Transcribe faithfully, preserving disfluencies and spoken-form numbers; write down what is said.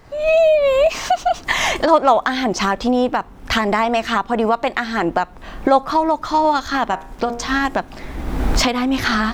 เราเราอาหารเช้าที่นี่แบบทานได้ไหมคะพอดีว่าเป็นอาหารแบบโลคอลโลคอลอะค่ะแบบรสชาติแบบใช้ได้ไหมคะ